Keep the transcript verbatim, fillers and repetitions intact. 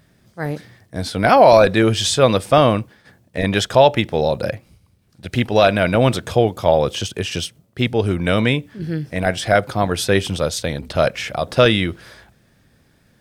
Right. And so now all I do is just sit on the phone and just call people all day. The people I know. No one's a cold call. It's just it's just people who know me, mm-hmm. and I just have conversations. I stay in touch. I'll tell you,